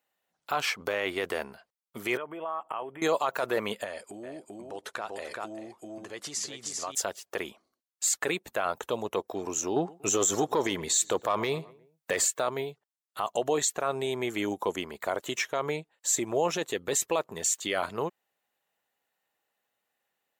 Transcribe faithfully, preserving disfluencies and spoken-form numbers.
až bé jeden. Vyrobila Audio Academy é ú dvetisícdvadsaťtri. Skriptá k tomuto kurzu so zvukovými stopami, testami a obojstrannými výukovými kartičkami si môžete bezplatne stiahnuť